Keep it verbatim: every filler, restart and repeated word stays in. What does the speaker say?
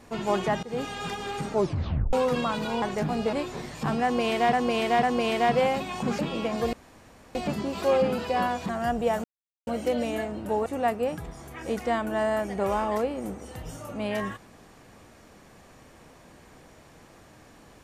বরযাত্রী প্রচুর মানুষ দেখুন যদি আমরা মেয়েরা মেয়েরা মেয়েরারে খুশি বেঙ্গলি কি কই এটা আমরা বিয়ার মধ্যে মেয়ে বউ লাগে এটা আমরা দেওয়া হয় মেয়ের